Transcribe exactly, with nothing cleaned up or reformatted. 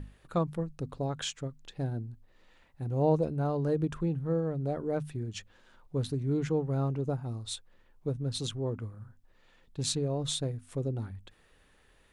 comfort the clock struck ten, and all that now lay between her and that refuge was the usual round of the house with Missus Wardour, to see all safe for the night.